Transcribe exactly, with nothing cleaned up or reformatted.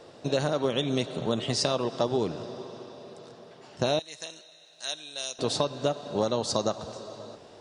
ذهاب علمك وانحسار القبول. ثالثا ألا تصدق ولو صدقت.